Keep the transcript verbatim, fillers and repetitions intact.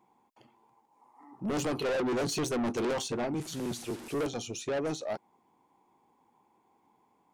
No es van trobar evidències de materials ceràmics ni estructures associades a